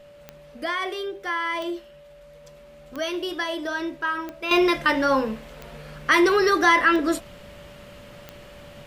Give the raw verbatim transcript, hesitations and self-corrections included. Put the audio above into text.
Galing kay Wendy Bailon, pang ten na tanong. Anong lugar ang gusto